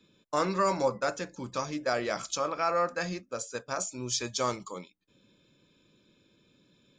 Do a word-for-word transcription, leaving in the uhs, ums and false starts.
آن را مدت کوتاهی در یخچال قرار دهید و سپس نوشجان کنید.